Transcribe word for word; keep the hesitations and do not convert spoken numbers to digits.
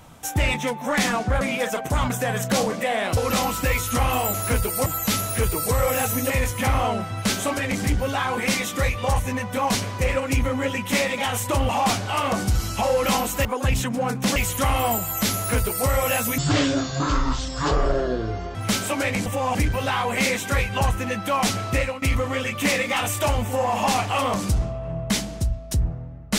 Stand your ground, Rary is a promise that it's going down. Hold on, stay strong, cause the, wor cause the world as we know it is gone. So many people out here straight lost in the dark. They don't even really care, they got a stone heart. Uh, hold on, stay Revelation one three strong, cause the world as we know it is gone. So many people out here straight lost in the dark. They don't even really care, they got a stone for a heart. Uh.